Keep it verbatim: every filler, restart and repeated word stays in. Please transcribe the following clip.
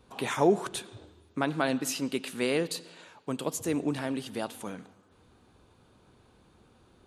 gehaucht, manchmal ein bisschen gequält und trotzdem unheimlich wertvoll.